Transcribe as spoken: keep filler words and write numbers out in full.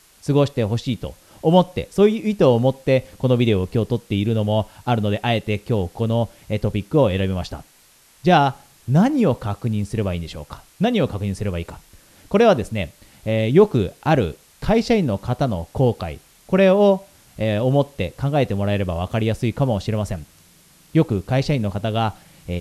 過ごしてほしいと思って、そういう意図を持ってこのビデオを今日撮っているのもあるので、あえて今日このトピックを選びました。じゃあ何を確認すればいいんでしょうか。何を確認すればいいか。これはですね、えー、よくある会社員の方の後悔、これを、えー、思って考えてもらえれば分かりやすいかもしれません。よく会社員の方が、え